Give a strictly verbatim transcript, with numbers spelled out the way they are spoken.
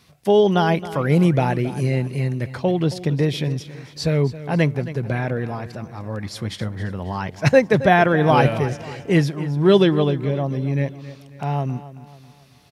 full night for anybody in, in the coldest conditions. So I think the, the battery life, I've already switched over here to the lights. I think the battery life yeah. is, is really, really good on the unit. Um,